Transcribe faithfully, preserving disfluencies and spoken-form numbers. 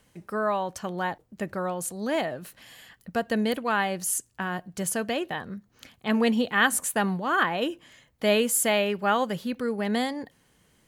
girl to let the girls live. But the midwives uh, disobey them. And when he asks them why, they say, well, the Hebrew women